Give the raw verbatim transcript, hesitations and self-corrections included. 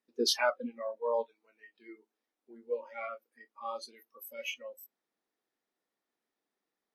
this happen in our world, and when they do, we will have a positive professional